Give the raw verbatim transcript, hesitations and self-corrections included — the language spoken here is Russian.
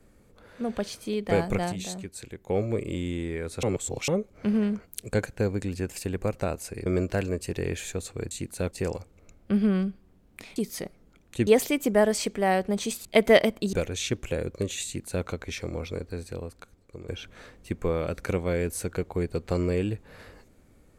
Ну, почти, да. Практически да, да. целиком. И совершенно сложно. Угу. Как это выглядит в телепортации? Моментально теряешь все свое тело. Угу. Частицы. Тип... Если тебя расщепляют на частицы... Это, это... Тебя расщепляют на частицы. А как еще можно это сделать? Как ты думаешь? Типа открывается какой-то тоннель,